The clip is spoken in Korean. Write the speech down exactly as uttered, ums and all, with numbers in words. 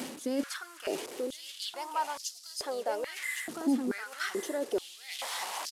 이제 천 개 또는 이백만 원 상당의 추가 상품을 반출할 경우